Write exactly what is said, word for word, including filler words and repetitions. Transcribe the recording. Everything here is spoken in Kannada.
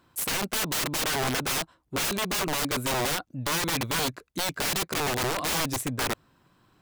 ಸಾಂತಾ ಬಾರ್ಬರಾ ಮೂಲದ ವಾಲಿಬಾಲ್ ಮ್ಯಾಗಜಿನ್ನ ಡೇವಿಡ್ ವಿಲ್ಕ್ ಈ ಕಾರ್ಯಕ್ರಮವನ್ನು ಆಯೋಜಿಸಿದ್ದರು.